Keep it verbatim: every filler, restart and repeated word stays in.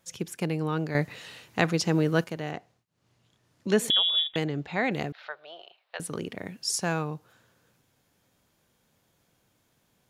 It keeps getting longer every time we look at it. This has been imperative for me as a leader. So